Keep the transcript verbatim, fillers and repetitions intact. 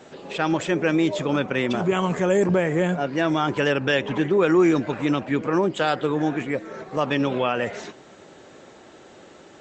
Siamo sempre amici come prima. Abbiamo anche l'airbag, eh? Abbiamo anche l'airbag, tutti e due, lui è un pochino più pronunciato, comunque va bene uguale.